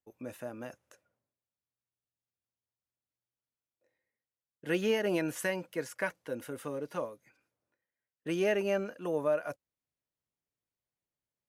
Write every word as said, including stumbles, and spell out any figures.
med fem ett. Regeringen sänker skatten för företag. Regeringen lovar att